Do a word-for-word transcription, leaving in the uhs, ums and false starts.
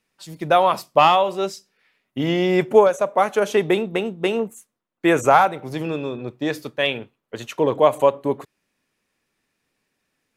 tive que dar umas pausas. E, pô, essa parte eu achei bem, bem, bem pesada. Inclusive, no, no texto tem... A gente colocou a foto tua